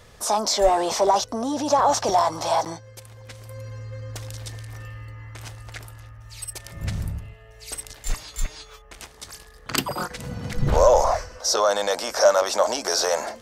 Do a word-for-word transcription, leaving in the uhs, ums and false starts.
Sanctuary vielleicht nie wieder aufgeladen werden. Wow, so einen Energiekern habe ich noch nie gesehen.